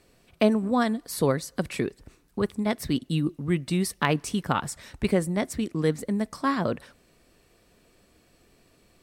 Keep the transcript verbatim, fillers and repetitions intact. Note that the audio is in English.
and one source of truth. With NetSuite, you reduce I T costs because NetSuite lives in the cloud.